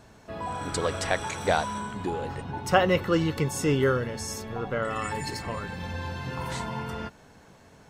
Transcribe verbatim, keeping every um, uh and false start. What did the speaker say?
Until, like, tech got good. Technically, you can see Uranus with a bare eye, it's just hard.